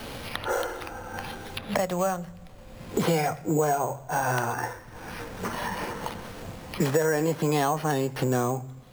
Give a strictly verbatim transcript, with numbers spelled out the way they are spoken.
Bad word. Yeah, well, uh, is there anything else I need to know?